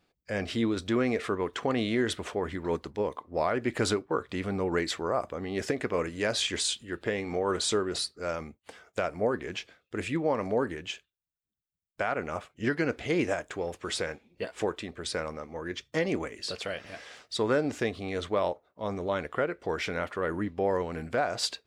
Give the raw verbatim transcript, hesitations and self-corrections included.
And he was doing it for about twenty years before he wrote the book. Why? Because it worked, even though rates were up. I mean, you think about it. Yes, you're you're paying more to service um, that mortgage, but if you want a mortgage bad enough, you're going to pay that twelve percent, yeah. fourteen percent on that mortgage anyways. That's right. Yeah. So then the thinking is, well, on the line of credit portion, after I reborrow and invest,